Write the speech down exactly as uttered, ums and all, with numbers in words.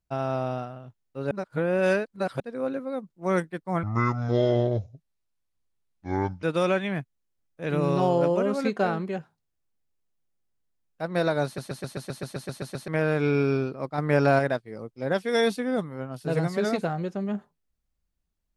Ah, entonces, la gente, la gente igual es bacán, porque es como el mismo durante de todo el anime. Pero es bueno No, igual sí este. cambia. Cambia la canción, se- se- se- se- se- se- se- se- se- cambia el, o cambia la gráfica. Porque la gráfica yo sé que cambia, pero no sé La si cambia canción la sí canción. cambia también.